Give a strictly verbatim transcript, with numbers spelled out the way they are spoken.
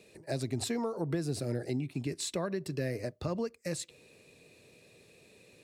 as a consumer or business owner, and you can get started today at public S Q